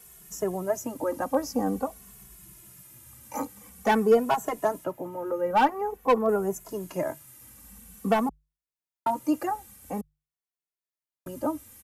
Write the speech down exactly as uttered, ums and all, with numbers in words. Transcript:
segundo el cincuenta por ciento. También va a ser tanto como lo de baño como lo de skincare. Vamos a náutica en